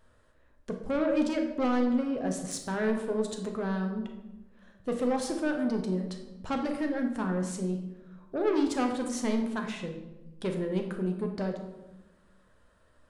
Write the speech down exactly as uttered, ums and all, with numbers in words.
The poor idiot blindly as the sparrow falls to the ground. The philosopher and idiot, publican and Pharisee, all eat after the same fashion, given an equally good diet.